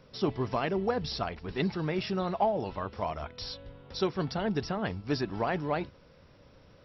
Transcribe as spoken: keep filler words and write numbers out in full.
Also provide a website with information on all of our products. So from time to time, visit Ride Right